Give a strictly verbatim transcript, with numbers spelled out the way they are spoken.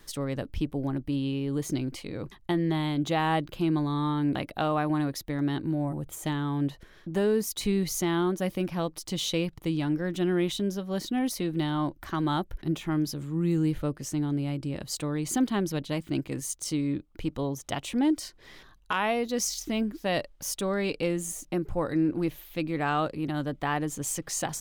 story that people want to be listening to. And then Jad came along like, oh, I want to experiment more with sound. Those two sounds, I think, helped to shape the younger generations of listeners who've now come up in terms of really focusing on the idea of story, sometimes which I think is to people's detriment. I just think that story is important. We've figured out, you know, that that is a success